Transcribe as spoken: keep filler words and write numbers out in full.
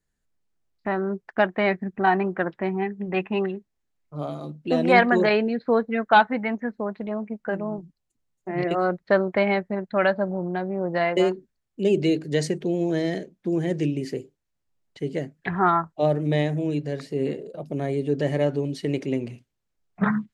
हम करते हैं, फिर प्लानिंग करते हैं, देखेंगे। हाँ क्योंकि प्लानिंग यार मैं तो। गई नहीं, सोच रही हूँ, काफी दिन से सोच रही हूँ कि करूँ। अ, देख और चलते हैं, फिर थोड़ा सा घूमना भी हो जाएगा। देख नहीं देख, जैसे तू है तू है दिल्ली से, ठीक है, हाँ। और मैं हूँ इधर से, अपना ये जो देहरादून से निकलेंगे,